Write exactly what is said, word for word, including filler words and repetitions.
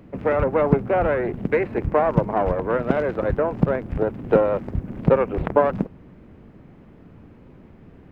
Apparently, well, we've got a basic problem, however, and that is I don't think that uh, Senator Sparks